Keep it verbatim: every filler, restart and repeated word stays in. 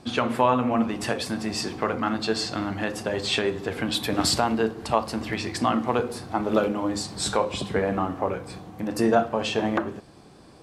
John Foyle, I'm one of the Texture and Adhesives product managers, and I'm here today to show you the difference between our standard Tartan three sixty-nine product and the low noise Scotch three oh nine product. I'm going to do that by showing it with